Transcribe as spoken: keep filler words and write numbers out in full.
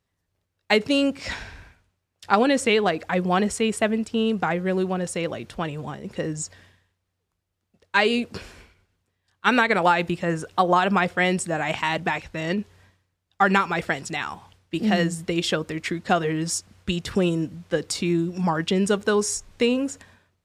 I think I want to say like, I want to say seventeen, but I really want to say like twenty-one, because I, I'm not going to lie, because a lot of my friends that I had back then are not my friends now, because mm-hmm. they showed their true colors between the two margins of those things.